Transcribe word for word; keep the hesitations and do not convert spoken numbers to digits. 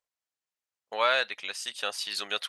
Ouais, des classiques, hein, s'ils ont bien tout